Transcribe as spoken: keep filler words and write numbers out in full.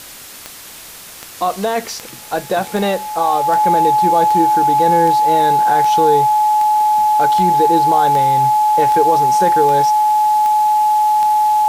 Up next, a definite uh, recommended two by two for beginners, and actually a cube that is my main, if it wasn't Stickerless.